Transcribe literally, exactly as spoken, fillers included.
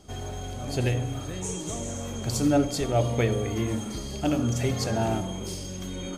chale kasnal che ba ko yo hi anum thai chana